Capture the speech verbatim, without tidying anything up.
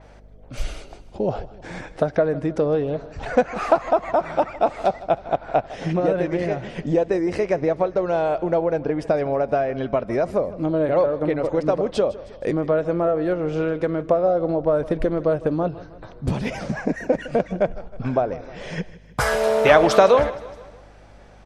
Uh, estás calentito hoy, ¿eh? Madre ya te mía. Dije, ya te dije que hacía falta una, una buena entrevista de Morata en el partidazo. No, me, claro, claro, que, que nos me, cuesta me, mucho. Me parece maravilloso. Eso es el que me paga como para decir que me parece mal. Vale. Vale. ¿Te ha gustado?